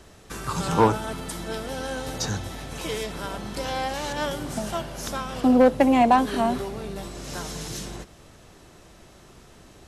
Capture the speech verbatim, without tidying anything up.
ขอโทษเชิญคุณรุธเป็นไงบ้างคะ